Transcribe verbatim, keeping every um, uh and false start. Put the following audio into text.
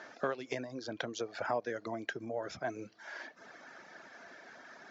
early innings in terms of how they are going to morph and